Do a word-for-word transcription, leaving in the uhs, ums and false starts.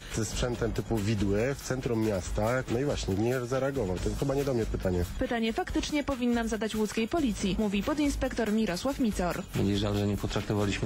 ze sprzętem typu widły w centrum miasta. No i właśnie, nie zareagował. To chyba nie do mnie pytanie. Pytanie faktycznie powinnam zadać łódzkiej policji, mówi podinspektor Mirosław Micor. Będzie żal, że nie potraktowaliśmy